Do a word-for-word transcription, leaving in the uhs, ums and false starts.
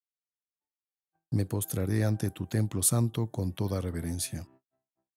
Me postraré ante tu templo santo con toda reverencia.